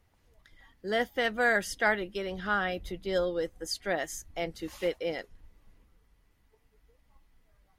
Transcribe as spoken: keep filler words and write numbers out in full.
Lefevre started getting high to deal with the stress and to fit in.